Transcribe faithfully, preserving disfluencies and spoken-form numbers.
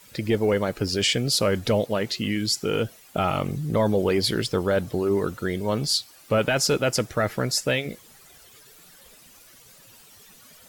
to give away my position, so I don't like to use the um, normal lasers, the red, blue, or green ones. But that's a, that's a preference thing.